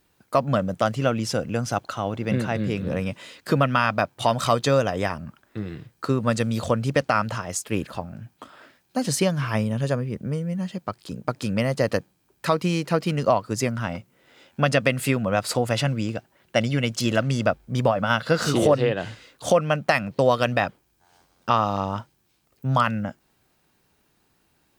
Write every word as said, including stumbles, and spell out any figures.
ก็เหมือนเหมือนตอนที่เรารีเสิร์ชเรื่องซับเขาที่เป็นค่ายเพลงหรืออะไรเงี้ยคือมันมาแบบพร้อม culture หลายอย่างคือมันจะมีคนที่ไปตามถ่ายสตรีทของน่าจะเซี่ยงไฮ้นะถ้าจำไม่ผิดไม่ไม่น่าใช่ปักกิ่งปักกิ่งไม่แน่ใจแต่เท่าที่เท่าที่นึกออกคือเซี่ยงไฮ้มันจะเป็นฟีลเหมือนแบบโซแฟชั่นวีคอะแต่นี่อยู่ในจีนแล้วมีแบบมีบ่อยมากก็คือคนคนมันแต่งตัวกันแบบอ่ามันอะ